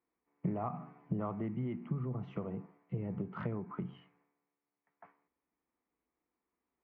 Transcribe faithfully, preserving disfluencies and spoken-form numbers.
Là, leur débit est toujours assuré et à de très hauts prix.